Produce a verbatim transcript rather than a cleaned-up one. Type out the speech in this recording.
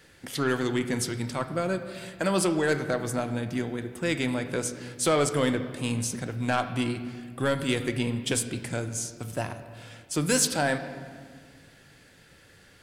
through it over the weekend so we can talk about it. And I was aware that that was not an ideal way to play a game like this, so I was going to pains to kind of not be grumpy at the game just because of that. So this time,